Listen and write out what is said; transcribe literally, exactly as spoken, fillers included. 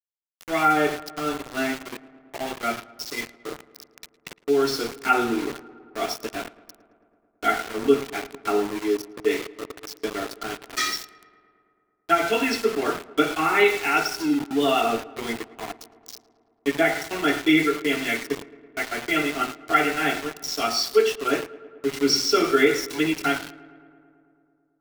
tribe, tongue, language, all about the same purpose. The chorus of hallelujah across the heaven. All right, we'll look at the hallelujahs today. We're going to spend our time on this. Now, I've told you this before, but I absolutely love going to concerts. In fact, it's one of my favorite family activities. In fact, my family on Friday night went and saw Switchfoot, which was so great. So many times